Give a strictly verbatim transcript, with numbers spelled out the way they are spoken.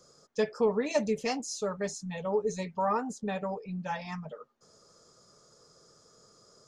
The Korea Defense Service Medal is a bronze medal in diameter.